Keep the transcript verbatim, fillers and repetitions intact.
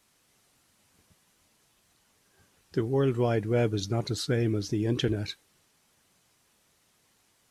The World Wide Web is not the same as the Internet.